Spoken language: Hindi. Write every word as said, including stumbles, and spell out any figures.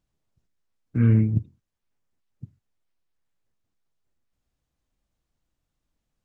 हम्म।